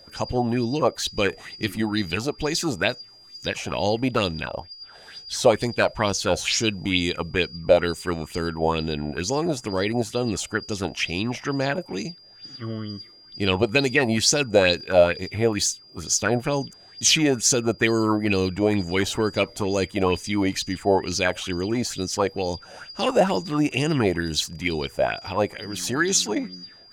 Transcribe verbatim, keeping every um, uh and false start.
a couple new looks, but if you revisit places, that that should all be done now. So I think that process should be a bit better for the third one, and as long as the writing's done, the script doesn't change dramatically. Mm. You know, but then again, you said that uh, Haley, was it Steinfeld? She had said that they were, you know, doing voice work up till like, you know, a few weeks before it was actually released. And it's like, well, how the hell do the animators deal with that? How, like, seriously?